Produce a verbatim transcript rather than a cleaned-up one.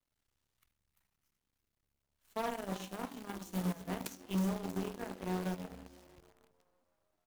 Fora d'això no ensenya res i no obliga a creure res.